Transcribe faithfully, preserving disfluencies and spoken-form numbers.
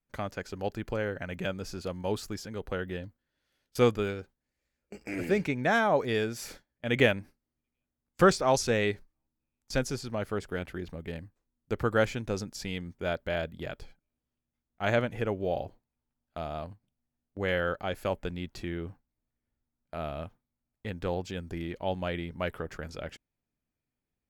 context of multiplayer. And again, this is a mostly single player game. So the, the thinking now is, and again, first I'll say, since this is my first Gran Turismo game, the progression doesn't seem that bad yet. I haven't hit a wall uh, where I felt the need to uh, indulge in the almighty microtransaction.